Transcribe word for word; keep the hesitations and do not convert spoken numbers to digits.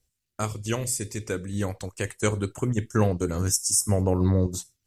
Ardian s'est établi en tant qu'acteur de premier plan de l'investissement dans le monde.